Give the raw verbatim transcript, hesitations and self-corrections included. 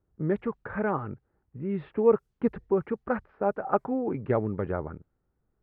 مےٚ چھُ کھران زِ یہِ سٹور کِتھ پٲٹھۍ چھُ پرٛٮ۪تھ ساتہٕ اکُے گٮ۪وُن بجاوان۔